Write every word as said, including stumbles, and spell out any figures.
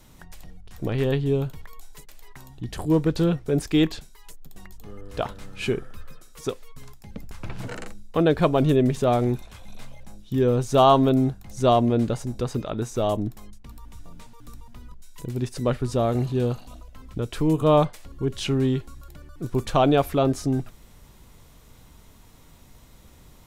Gib mal her hier. Die Truhe bitte, wenn es geht. Da, schön. So. Und dann kann man hier nämlich sagen, hier Samen, Samen, das sind, das sind alles Samen. Dann würde ich zum Beispiel sagen, hier Natura, Witchery und Botania-Pflanzen.